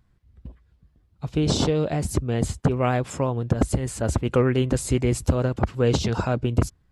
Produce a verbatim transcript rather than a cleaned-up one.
Official estimates derived from the census regarding the city's total population have been disputed.